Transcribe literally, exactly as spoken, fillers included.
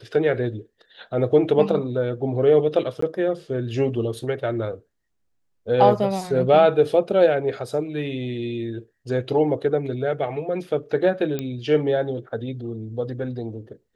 في تانية اعدادي. انا كنت مم. بطل جمهوريه وبطل افريقيا في الجودو، لو سمعتي عنها. آه، اه بس طبعا اكيد. بعد فتره يعني حصل لي زي تروما كده من اللعبه عموما، فاتجهت للجيم يعني والحديد والبودي بيلدينج وكده.